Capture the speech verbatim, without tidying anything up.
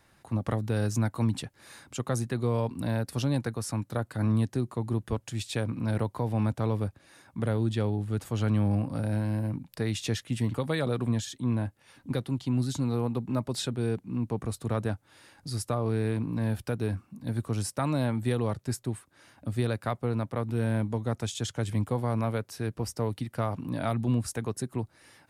naprawdę znakomicie. Przy okazji tego e, tworzenia tego soundtracka nie tylko grupy oczywiście rockowo-metalowe brały udział w tworzeniu e, tej ścieżki dźwiękowej, ale również inne gatunki muzyczne do, do, na potrzeby po prostu radia zostały e, wtedy wykorzystane. Wielu artystów, wiele kapel, naprawdę bogata ścieżka dźwiękowa. Nawet powstało kilka albumów z tego cyklu.